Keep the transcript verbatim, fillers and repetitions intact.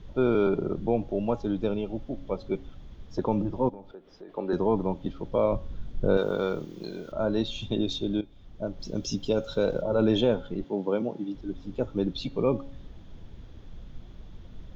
Euh, bon, pour moi, c'est le dernier recours parce que c'est comme des drogues en fait. C'est comme des drogues, donc il faut pas euh, euh, aller chez, chez le, un, psy- un psychiatre euh, à la légère. Il faut vraiment éviter le psychiatre, mais le psychologue.